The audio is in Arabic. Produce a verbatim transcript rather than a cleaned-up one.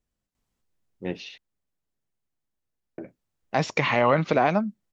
ماشي. أذكى حيوان في العالم؟